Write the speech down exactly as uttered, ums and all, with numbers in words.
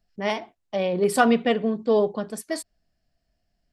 né? É, ele só me perguntou quantas pessoas